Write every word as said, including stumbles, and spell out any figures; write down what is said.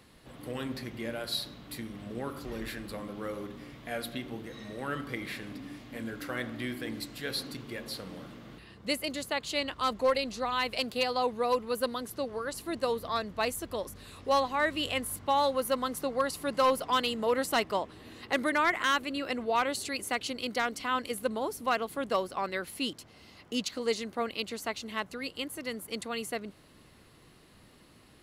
going to get us to more collisions on the road as people get more impatient and they're trying to do things just to get somewhere. This intersection of Gordon Drive and K L O Road was amongst the worst for those on bicycles, while Harvey and Spall was amongst the worst for those on a motorcycle. And Bernard Avenue and Water Street section in downtown is the most vital for those on their feet. Each collision-prone intersection had three incidents in twenty seventeen.